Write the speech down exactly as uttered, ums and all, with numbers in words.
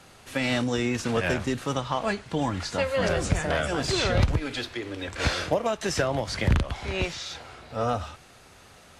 families and what yeah. they did for the holiday. Boring stuff. So it really was right? It was yeah. We would just be manipulated. What about this Elmo scandal? Yeesh. Ugh.